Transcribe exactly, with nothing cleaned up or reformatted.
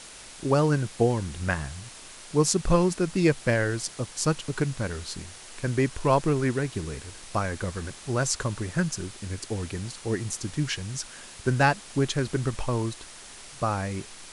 well-informed man will suppose that the affairs of such a confederacy can be properly regulated by a government less comprehensive in its organs or institutions than that which has been proposed by